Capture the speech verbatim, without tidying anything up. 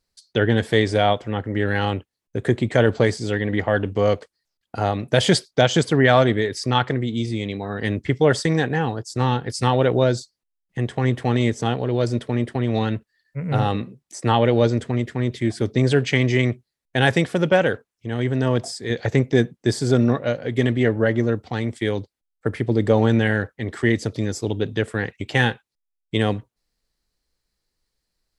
they're going to phase out. They're not going to be around. The cookie cutter places are going to be hard to book. Um, that's just that's just the reality of it. It's not going to be easy anymore, and people are seeing that now. It's not it's not what it was in twenty twenty. It's not what it was in twenty twenty-one. Mm-mm. Um, it's not what it was in twenty twenty-two. So things are changing, and I think for the better. You know, even though it's, it, I think that this is a, a going to be a regular playing field for people to go in there and create something that's a little bit different. You can't, you know,